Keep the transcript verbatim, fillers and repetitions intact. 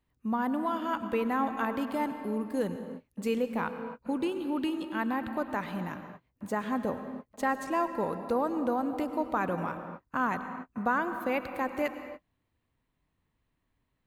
ᱢᱟᱱᱣᱟᱼᱟᱜ ᱵᱮᱱᱟᱣ ᱟᱹᱰᱤᱜᱟᱱ ᱩᱨᱜᱟᱹᱱ ᱡᱮᱞᱮᱠᱟ ᱦᱩᱰᱤᱧ ᱦᱩᱰᱤᱧ ᱟᱱᱟᱴ ᱠᱚ ᱛᱟᱦᱮᱱᱟ, ᱡᱟᱦᱟᱸ ᱫᱚ ᱪᱟᱪᱞᱟᱣ ᱠᱚ ᱫᱚᱱ ᱫᱚᱱ ᱛᱮᱠᱚ ᱯᱟᱨᱚᱢᱟ ᱟᱨ ᱵᱟᱝ ᱯᱷᱮᱰ ᱠᱟᱛᱮᱫ